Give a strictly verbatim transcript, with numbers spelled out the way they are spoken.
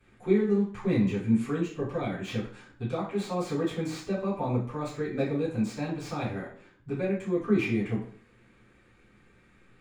Queer little twinge of infringed proprietorship, the doctor saw Sir Richmond step up on the prostrate megalith and stand beside her, the better to appreciate her